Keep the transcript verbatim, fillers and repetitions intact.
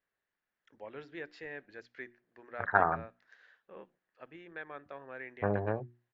Bowlers भी अच्छे हैं, जसप्रीत बुमराह आपने हाँ। कहा, तो अभी मैं मानता हूँ हमारे इंडिया हम्म का हम्म।